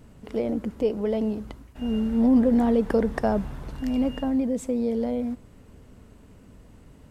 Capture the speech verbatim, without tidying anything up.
இல்லை எனக்கு தே விளங்கிட்டு மூன்று நாளைக்கு ஒருக்கா எனக்காண்டி இதை செய்யலை.